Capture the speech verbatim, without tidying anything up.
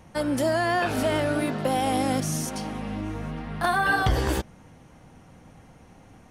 I'm the very best. Oh.